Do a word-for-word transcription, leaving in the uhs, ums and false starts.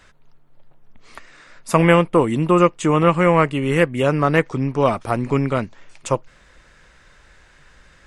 성명은 또 인도적 지원을 허용하기 위해 미얀마의 군부와 반군 간 적